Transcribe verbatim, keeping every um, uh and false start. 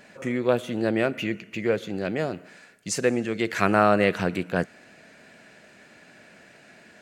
비교할 수 있냐면 비교, 비교할 수 있냐면 이스라엘 민족이 가나안에 가기까지